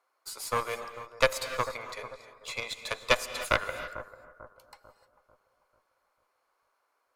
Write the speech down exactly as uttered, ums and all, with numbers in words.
So then, Death to Pilkington changed to Death to Frederick.